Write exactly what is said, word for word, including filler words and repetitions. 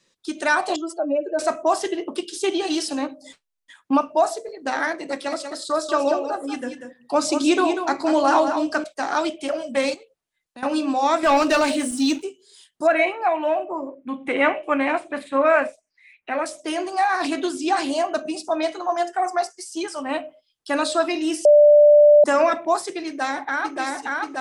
que trata justamente dessa possibilidade. O que, que seria isso, né? Uma possibilidade daquelas pessoas que, ao longo da vida, conseguiram, conseguiram acumular algum capital e ter um bem, né, um imóvel onde ela reside. Porém, ao longo do tempo, né, as pessoas elas tendem a reduzir a renda, principalmente no momento que elas mais precisam, né, que é na sua velhice. Então, a possibilidade... A, a, a,